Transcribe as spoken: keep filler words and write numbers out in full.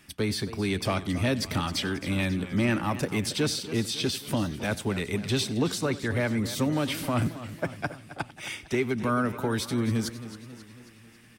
It's basically a Talking Heads concert, and man, I'll t- it's just it's just fun. That's what it. It just looks like they're having so much fun. David Byrne, of course, doing his